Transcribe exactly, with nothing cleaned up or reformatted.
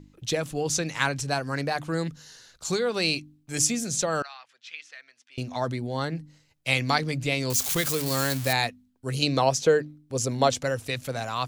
Jeff Wilson added to that running back room. Clearly, the season started off with Chase Edmonds being R B one, and Mike McDaniels quickly learned that Raheem Mostert was a much better fit for that